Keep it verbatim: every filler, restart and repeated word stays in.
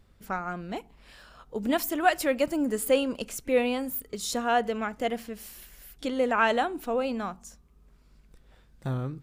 عامة، وبنفس الوقت you're getting the same experience. الشهادة معترفة في كل العالم، فوي نوت. تمام.